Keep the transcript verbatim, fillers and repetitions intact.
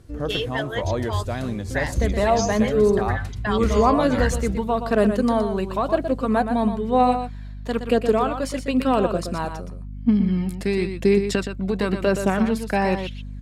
Perfect home for all your styling necessities. Stebėjau bent jau užuomazgas, tai buvo karantino laikotarpiu, kuomet man buvo tarp keturiolikos ir penkiolikos metų. Mhm, tai, tai čia būtent tas amžius, ką ir